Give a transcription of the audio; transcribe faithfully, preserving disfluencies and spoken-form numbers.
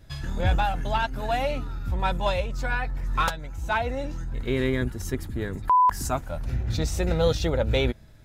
We're about a block away from my boy A-Track. I'm excited. eight A M to six P M Sucker. She's sitting in the middle of the street with her baby.